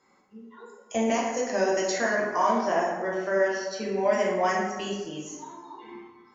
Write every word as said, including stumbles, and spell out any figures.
In Mexico, the term "onza" refers to more than one species.